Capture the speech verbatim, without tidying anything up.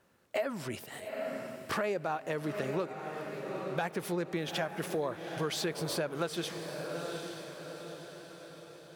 Everything. Pray about everything. Look, back to Philippians chapter four, verse six and seven. Let's just